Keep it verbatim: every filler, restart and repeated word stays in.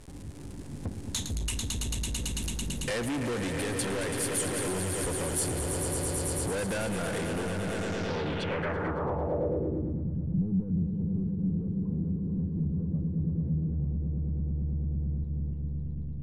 Everybody gets rights to own property, whether na alone or with other people.